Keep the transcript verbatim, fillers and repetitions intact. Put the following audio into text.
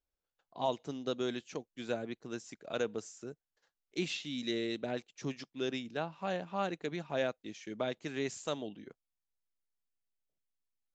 Altında böyle çok güzel bir klasik arabası. Eşiyle, belki çocuklarıyla ha- harika bir hayat yaşıyor. Belki ressam oluyor.